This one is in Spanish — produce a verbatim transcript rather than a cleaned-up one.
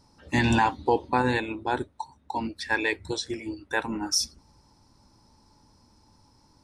en la popa del barco con chalecos y linternas.